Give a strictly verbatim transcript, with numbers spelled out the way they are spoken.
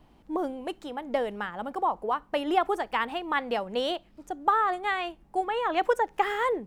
มึงเมื่อกี้มันเดินมาแล้วมันก็บอกกูว่าไปเรียกผู้จัดการให้มันเดี๋ยวนี้มึงจะบ้าหรือไงกูไม่อยากเรียกผู้จัดการ